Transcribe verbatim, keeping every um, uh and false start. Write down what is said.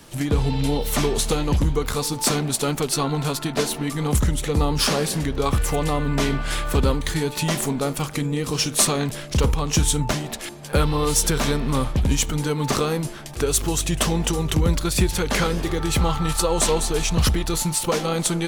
Weder Humor, Flow, Style noch überkrasse Zeilen. Bist einfühlsam und hast dir deswegen auf Künstlernamen Scheißen gedacht. Vornamen nehmen, verdammt kreativ und einfach generische Zeilen statt Punches im Beat. Emma ist der Rentner, ich bin der mit Reim. Despo ist die Tunte und du interessierst halt keinen, Digga, dich macht nichts aus, außer ich noch spätestens zwei Lines. Und